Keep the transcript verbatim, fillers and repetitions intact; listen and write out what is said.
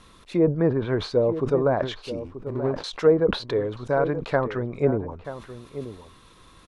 She admitted herself with a latchkey and went straight upstairs without encountering anyone.